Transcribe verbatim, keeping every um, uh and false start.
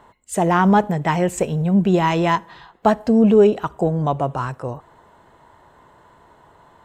Salamat na dahil sa inyong biyaya, patuloy akong mababago.